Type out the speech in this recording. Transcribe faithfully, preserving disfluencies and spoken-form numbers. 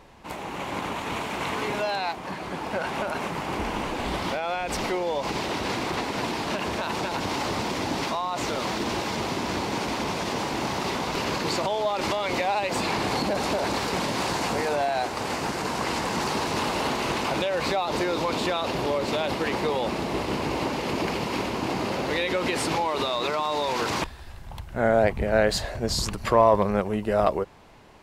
Look at that. Now that's cool. Awesome. It's a whole lot of fun, guys. Look at that. I've never shot two with one shot before, so that's pretty cool. We're gonna go get some more though, they're all over. Alright guys, this is the problem that we got with